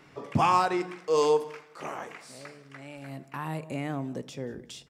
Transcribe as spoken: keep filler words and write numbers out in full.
the body of Christ. Amen. I am the church.